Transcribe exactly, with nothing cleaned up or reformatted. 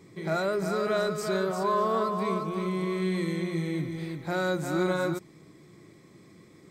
حضرت هادی حضرت